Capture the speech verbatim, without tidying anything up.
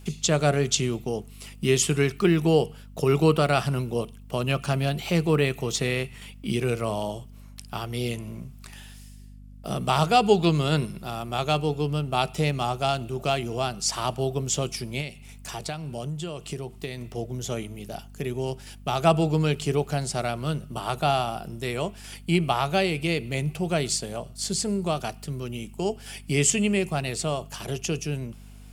십자가를 지우고 예수를 끌고 골고다라 하는 곳, 번역하면 해골의 곳에 이르러. 아멘. 마가복음은 마가복음은 마태, 마가, 누가, 요한 사복음서 중에 가장 먼저 기록된 복음서입니다. 그리고 마가복음을 기록한 사람은 마가인데요. 이 마가에게 멘토가 있어요. 스승과 같은 분이 있고 예수님에 관해서 가르쳐준